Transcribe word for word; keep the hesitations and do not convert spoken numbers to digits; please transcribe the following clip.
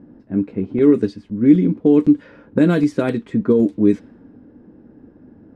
M K Hero. This is really important. Then I decided to go with